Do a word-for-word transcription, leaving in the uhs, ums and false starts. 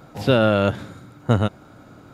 It's uh